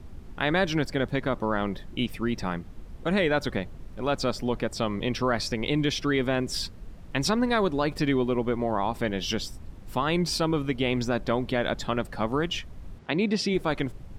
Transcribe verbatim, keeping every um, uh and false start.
I imagine it's going to pick up around E three time. But hey, that's okay. It lets us look at some interesting industry events. And something I would like to do a little bit more often is just find some of the games that don't get a ton of coverage. I need to see if I can